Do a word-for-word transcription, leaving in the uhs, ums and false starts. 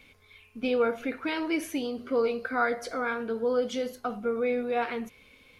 They were frequently seen pulling carts around the villages of Bavaria and